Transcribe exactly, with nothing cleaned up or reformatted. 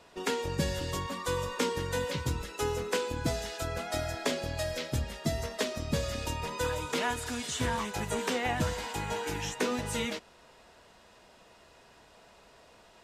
Я скучаю по тебе и жду тебя.